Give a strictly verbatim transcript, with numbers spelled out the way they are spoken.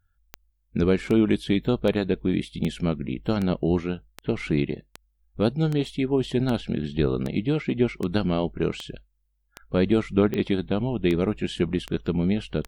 На большой улице и то порядок вывести не смогли, то она уже, то шире. В одном месте и вовсе насмех сделано. Идешь, идешь, в дома упрешься. Пойдешь вдоль этих домов, да и воротишься близко к тому месту,